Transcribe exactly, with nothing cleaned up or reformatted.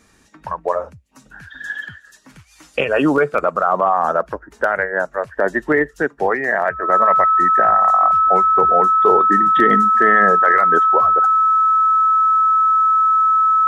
una buona, e la Juve è stata brava ad approfittare, approfittare di questo, e poi ha giocato una partita molto molto diligente da grande squadra.